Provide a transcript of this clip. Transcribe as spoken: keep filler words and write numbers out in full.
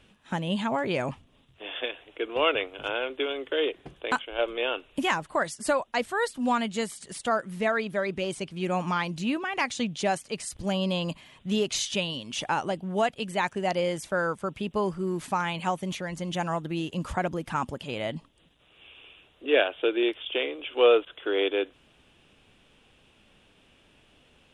honey. How are you? Good morning. I'm doing great. Thanks uh, for having me on. Yeah, of course. So I first want to just start very, very basic, if you don't mind. Do you mind actually just explaining the exchange, uh, like what exactly that is for, for people who find health insurance in general to be incredibly complicated? Yeah, so the exchange was created